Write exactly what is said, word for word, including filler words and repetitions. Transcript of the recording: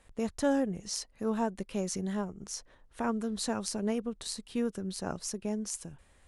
The attorneys who had the case in hands found themselves unable to secure themselves against her.